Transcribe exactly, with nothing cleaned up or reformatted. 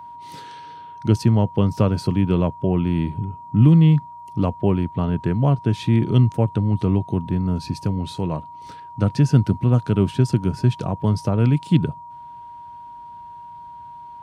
Găsim apă în stare solidă la polii Lunii, la polii planetei Marte și în foarte multe locuri din sistemul solar. Dar ce se întâmplă dacă reușești să găsești apă în stare lichidă?